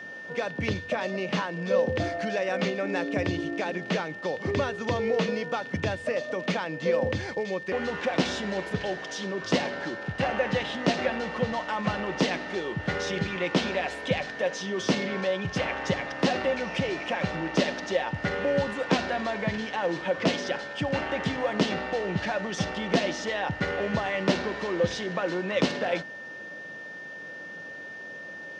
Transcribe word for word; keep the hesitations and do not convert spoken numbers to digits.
が敏感に反応暗闇の中に光る頑固まずは門に爆弾セット完了表の隠し持つお口のジャックただじゃ開かぬこの天のジャックしびれ切らす客たちを尻目に着々立てる計画むちゃくちゃ坊主頭が似合う破壊者標的は日本株式会社お前の心縛るネクタイ